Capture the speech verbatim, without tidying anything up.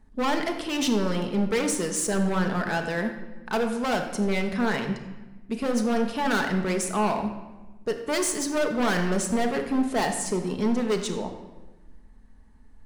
One occasionally embraces someone or other out of love to mankind, because one cannot embrace all. But this is what one must never confess to the individual.